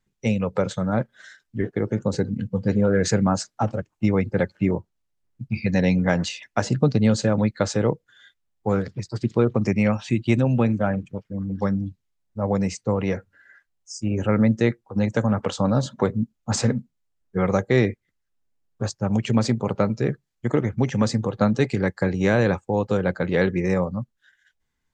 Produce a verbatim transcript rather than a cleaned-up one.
en lo personal, yo creo que el, conce- el contenido debe ser más atractivo e interactivo y que genere enganche. Así el contenido sea muy casero, pues estos tipos de contenido, si tiene un buen gancho, un buen, una buena historia, si realmente conecta con las personas, pues hacer, de verdad que hasta mucho más importante, yo creo que es mucho más importante que la calidad de la foto, de la calidad del video, ¿no?